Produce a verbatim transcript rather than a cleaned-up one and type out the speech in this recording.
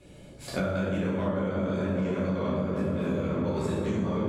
Uh, you know, our, uh, you know, uh, uh, what was it, Duma?